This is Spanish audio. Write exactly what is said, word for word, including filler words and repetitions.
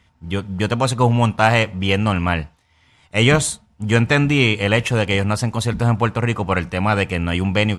Yo, yo te puedo decir que es un montaje bien normal. Ellos, yo entendí el hecho de que ellos no hacen conciertos en Puerto Rico por el tema de que no hay un venue